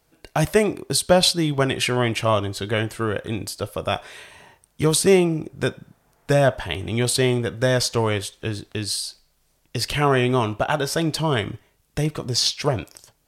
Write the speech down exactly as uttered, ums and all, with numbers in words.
I think especially when it's your own child and so going through it and stuff like that, you're seeing that their pain and you're seeing that their story is is is, is carrying on, but at the same time they've got this strength